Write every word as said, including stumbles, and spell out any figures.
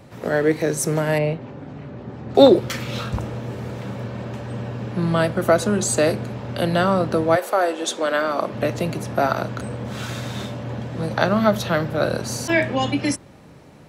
or because my oh my professor was sick, and now the Wi-Fi just went out, but I think it's back. Like, I don't have time for this. Well, because